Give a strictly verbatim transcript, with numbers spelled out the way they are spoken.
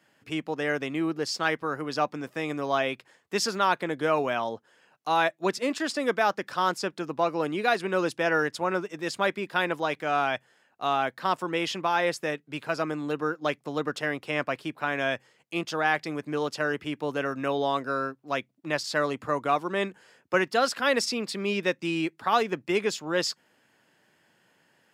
people there. They knew the sniper who was up in the thing, and they're like, this is not going to go well. Uh, what's interesting about the concept of the bugle, and you guys would know this better, it's one of the, this might be kind of like a, a confirmation bias that because I'm in liber, like the libertarian camp, I keep kind of interacting with military people that are no longer like necessarily pro-government. But it does kind of seem to me that the probably the biggest risk